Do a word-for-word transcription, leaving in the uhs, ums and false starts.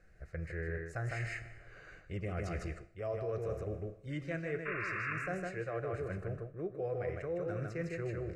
百分之三十。一定要记住，要多走走路，一天内步行三十到六十分钟。如果每周能坚持五